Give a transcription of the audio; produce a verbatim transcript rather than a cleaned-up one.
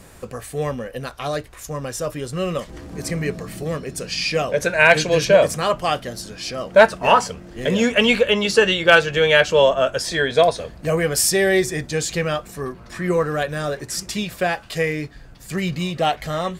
the performer, and I, I like to perform myself. He goes, no, no, no, it's gonna be a perform. It's a show. It's an actual it's, show. It's not a podcast. It's a show. That's yeah. awesome. Yeah, and yeah. you and you and you said that you guys are doing actual uh, a series also. Yeah, we have a series. It just came out for pre-order right now. It's T F A T K three D dot com.